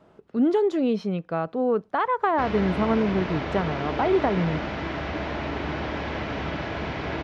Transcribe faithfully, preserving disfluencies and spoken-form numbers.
운전 중이시니까 또 따라가야 되는 상황들도 있잖아요. 빨리 달리는